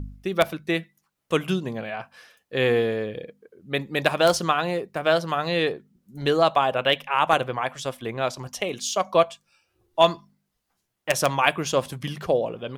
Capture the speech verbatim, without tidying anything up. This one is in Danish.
Det er i hvert fald det, forlydningerne er. Øh, men, men der har været så mange, der har været så mange medarbejdere, der ikke arbejder ved Microsoft længere, som har talt så godt om altså Microsoft vilkår, eller hvad man